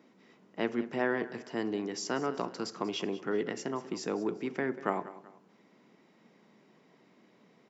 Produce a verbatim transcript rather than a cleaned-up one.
Every parent attending their son or daughter's commissioning parade as an officer would be very proud.